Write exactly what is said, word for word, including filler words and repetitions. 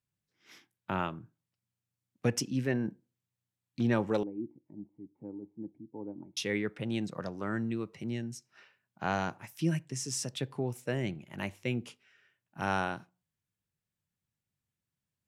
Um, but to even, you know, relate and to, to listen to people that might share your opinions or to learn new opinions, uh, I feel like this is such a cool thing. And I think, uh,